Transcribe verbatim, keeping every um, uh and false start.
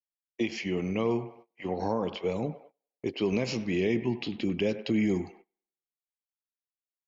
If you know your heart well, it will never be able to do that to you.